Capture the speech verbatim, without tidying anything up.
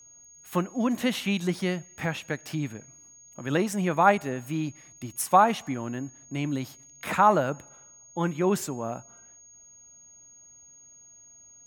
von unterschiedlicher Perspektive. Und wir lesen hier weiter, wie die zwei Spionen, nämlich Kaleb und Josua,